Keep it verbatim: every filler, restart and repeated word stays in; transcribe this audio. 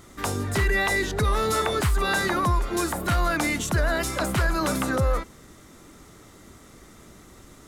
Теряешь голову свою, устала мечтать, оставила все.